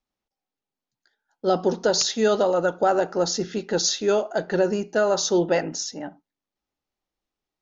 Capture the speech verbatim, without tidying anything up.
L'aportació de l'adequada classificació acredita la solvència.